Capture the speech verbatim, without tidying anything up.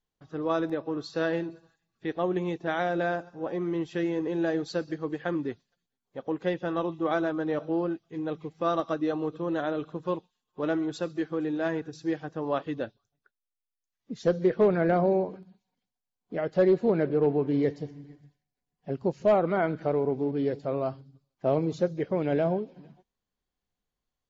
الوالد يقول السائل: في قوله تعالى: وإن من شيء إلا يسبح بحمده، يقول: كيف نرد على من يقول إن الكفار قد يموتون على الكفر ولم يسبحوا لله تسبيحة واحدة؟ يسبحون له، يعترفون بربوبيته. الكفار ما أنكروا ربوبية الله، فهم يسبحون له